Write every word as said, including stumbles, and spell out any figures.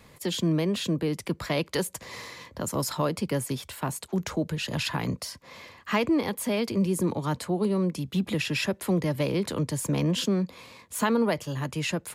Menschenbild geprägt ist, das aus heutiger Sicht fast utopisch erscheint. Haydn erzählt in diesem Oratorium die biblische Schöpfung der Welt und des Menschen. Simon Rattle hat die Schöpfung